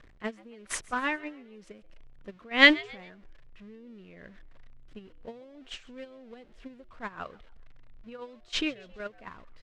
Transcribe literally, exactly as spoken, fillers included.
As the inspiring music, the grand tramp, drew near, the old shrill went through the crowd, the old cheer broke out.